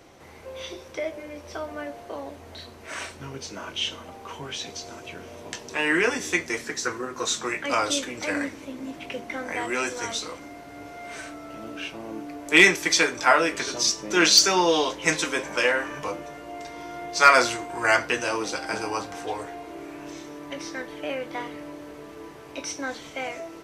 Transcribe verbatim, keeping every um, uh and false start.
He did, and it's all my fault. No, it's not, Sean. Of course it's not your fault. I really think they fixed the vertical screen, uh, screen tearing. I really think so. You know, Sean, they didn't fix it entirely because there's still hints of it there, but it's not as rampant as it was, as it was before. It's not fair, Dad. It's not fair.